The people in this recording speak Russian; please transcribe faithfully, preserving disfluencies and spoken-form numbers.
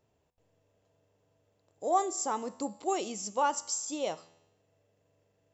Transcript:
он самый тупой из вас всех